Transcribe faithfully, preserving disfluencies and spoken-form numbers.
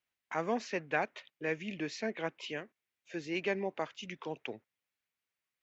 Avant cette date, la ville de Saint-Gratien faisait également partie du canton.